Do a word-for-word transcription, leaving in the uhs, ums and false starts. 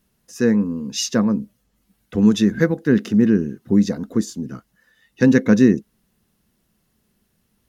시장은 도무지 회복될 기미를 보이지 않고 있습니다. 현재까지